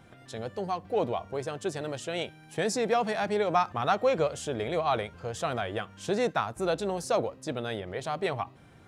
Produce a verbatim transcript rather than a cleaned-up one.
整个动画过渡啊不会像之前那么生硬。全系标配 I P 六八，马达规格是零六二零，和上一代一样，实际打字的震动效果基本呢也没啥变化。